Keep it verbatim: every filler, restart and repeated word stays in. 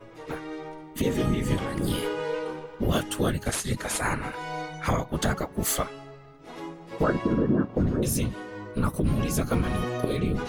Vivyo hivyo na nyie. Watu walikasirika sana, hawakutaka kufa. Walikwenda kumuuliza na kumuuliza kama ni ukweli